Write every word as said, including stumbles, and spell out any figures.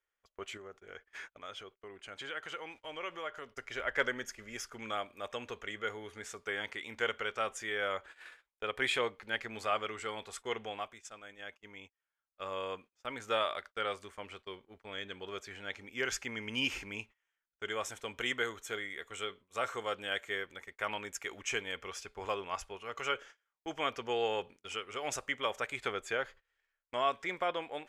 počúvate aj naše odporúčania. Čiže akože on, on robil ako taký, že akademický výskum na, na tomto príbehu v zmysle tej nejakej interpretácie a teda prišiel k nejakému záveru, že ono to skôr bolo napísané nejakými, uh, sa mi zdá, ak teraz dúfam, že to úplne idem od veci, že nejakými írskymi mníchmi, ktorí vlastne v tom príbehu chceli akože zachovať nejaké, nejaké kanonické učenie proste pohľadu na spoločnosť. Akože úplne to bolo, že, že on sa píplal v takýchto veciach. No a tým pádom on